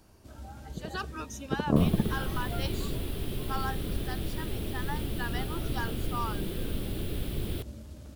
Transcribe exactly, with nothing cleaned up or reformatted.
Això és aproximadament el mateix que la distància mitjana entre Venus i el Sol.